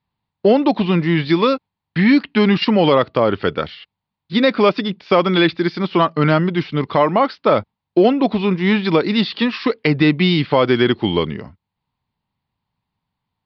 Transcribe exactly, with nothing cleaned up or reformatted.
on dokuzuncu yüzyılı büyük dönüşüm olarak tarif eder. Yine klasik iktisadın eleştirisini sunan önemli düşünür Karl Marx da on dokuzuncu yüzyıla ilişkin şu edebi ifadeleri kullanıyor.